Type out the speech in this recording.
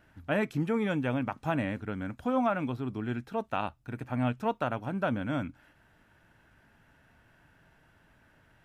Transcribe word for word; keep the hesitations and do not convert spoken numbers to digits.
만약에 김종인 위원장을 막판에 그러면 포용하는 것으로 논리를 틀었다. 그렇게 방향을 틀었다라고 한다면은